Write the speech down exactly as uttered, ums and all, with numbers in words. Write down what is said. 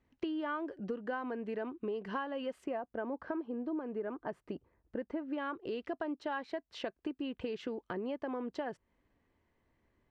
टियाङ्ग् दुर्गामन्दिरं मेघालयस्य प्रमुखं हिन्दुमन्दिरम् अस्ति, पृथिव्याम् एकपञ्चाशत् शक्तिपीठेषु अन्यतमं च अस्ति।